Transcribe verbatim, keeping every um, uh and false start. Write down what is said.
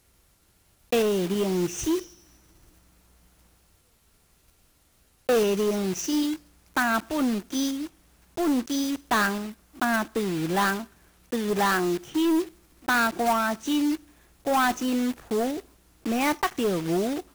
第零四，第零四，担本机，本机重，担稻人，稻人轻，担瓜针，瓜针浮，名得着牛，